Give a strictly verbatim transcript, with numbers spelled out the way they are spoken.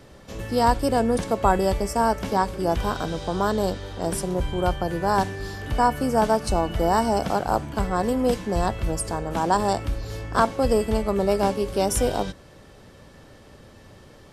कि आखिर अनुज कपाड़िया के साथ क्या किया था अनुपमा ने। ऐसे में पूरा परिवार काफ़ी ज़्यादा चौंक गया है और अब कहानी में एक नया ट्विस्ट आने वाला है। आपको देखने को मिलेगा कि कैसे अब